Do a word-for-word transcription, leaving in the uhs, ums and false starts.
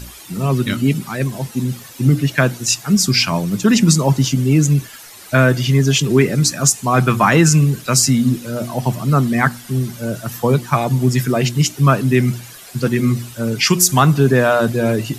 Also die ja. geben einem auch die, die Möglichkeit, sich anzuschauen. Natürlich müssen auch die Chinesen, äh, die chinesischen O E Ms erstmal beweisen, dass sie äh, auch auf anderen Märkten äh, Erfolg haben, wo sie vielleicht nicht immer in dem unter dem äh, Schutzmantel der, der